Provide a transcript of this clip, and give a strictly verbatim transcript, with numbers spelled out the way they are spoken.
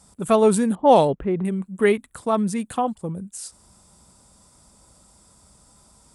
The fellows in hall paid him great clumsy compliments.